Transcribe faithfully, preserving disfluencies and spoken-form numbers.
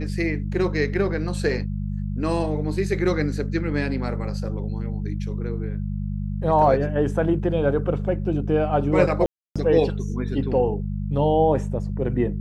sí, creo que, creo que, no sé, no, como se dice, creo que en septiembre me voy a animar para hacerlo, como habíamos dicho, creo que... No, ahí, ahí está el itinerario perfecto, yo te ayudo bueno, a fechas y todo. No, está súper bien.